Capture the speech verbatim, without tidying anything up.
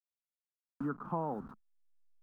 You're called.